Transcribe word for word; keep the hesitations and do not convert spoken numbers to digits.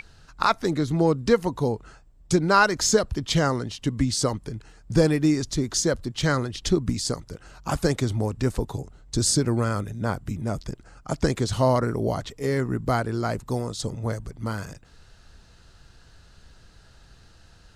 I think it's more difficult to not accept the challenge to be something than it is to accept the challenge to be something. I think it's more difficult to sit around and not be nothing. I think it's harder to watch everybody's life going somewhere but mine.